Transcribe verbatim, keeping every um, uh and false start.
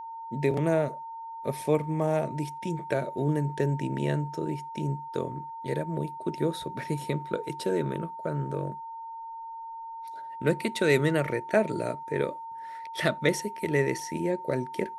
de una forma distinta, un entendimiento distinto. Era muy curioso, por ejemplo, echo de menos cuando, no es que echo de menos retarla, pero las veces que le decía cualquier